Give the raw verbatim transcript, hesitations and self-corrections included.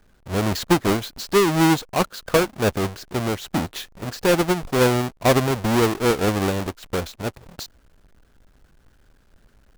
Many speakers still use ox cart methods in their speech instead of employing automobile or overland express methods.